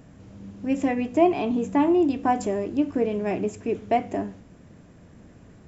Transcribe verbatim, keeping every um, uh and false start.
with her return and his timely departure you couldn't write the script better